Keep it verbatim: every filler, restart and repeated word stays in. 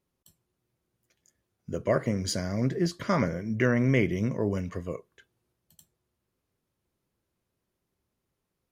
The barking sound is common during mating or when provoked.